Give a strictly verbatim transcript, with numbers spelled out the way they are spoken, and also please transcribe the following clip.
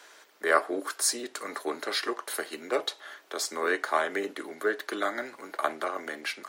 Wer hochzieht und runterschluckt, verhindert, dass neue Keime in die Umwelt gelangen und andere Menschen